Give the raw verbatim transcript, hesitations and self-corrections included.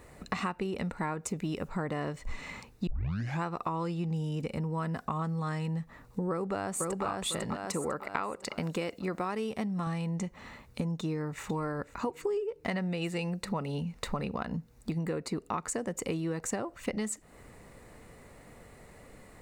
happy and proud to be a part of. You have all you need in one online, robust, robust option robust, to work robust, out robust. and get your body and mind in gear for hopefully an amazing twenty twenty-one. You can go to OXO, that's A U X O, fitness